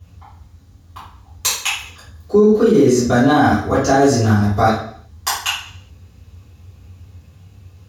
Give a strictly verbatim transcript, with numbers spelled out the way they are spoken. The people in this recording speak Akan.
Koko yɛ edziban a wɔtaa dzi no anɔpa.